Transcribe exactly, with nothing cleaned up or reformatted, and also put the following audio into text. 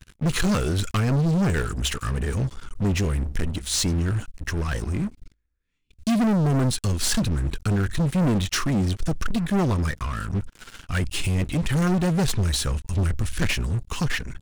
Because I am a lawyer, Mister Armadale, rejoined Pedgift Senior dryly. Even in moments of sentiment under convenient trees with a pretty girl on my arm, I can't entirely divest myself of my professional caution.